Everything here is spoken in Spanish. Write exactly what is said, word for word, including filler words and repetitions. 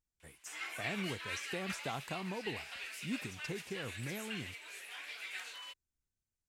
And with the Stamps dot com mobile app, you can take care of mailing and